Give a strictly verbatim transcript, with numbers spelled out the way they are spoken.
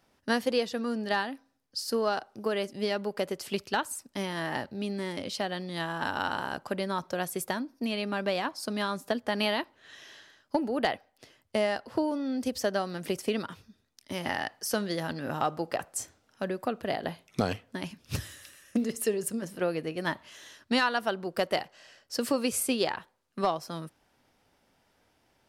Men för er som undrar så går det, vi har bokat ett flyttlass. Eh, min kära nya koordinatorassistent nere i Marbella som jag har anställt där nere. Hon bor där. Eh, hon tipsade om en flyttfirma eh, som vi har nu har bokat. Har du koll på det eller? Nej. Nej. Du ser ut som ett frågetecken här. Men jag har i alla fall bokat det. Så får vi se vad som